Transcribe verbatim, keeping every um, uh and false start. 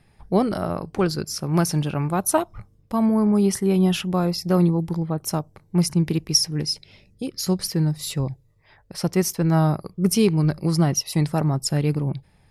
Он пользуется мессенджером WhatsApp, по-моему, если я не ошибаюсь. Да, у него был WhatsApp, мы с ним переписывались. И, собственно, все. Соответственно, где ему узнать всю информацию о Регру?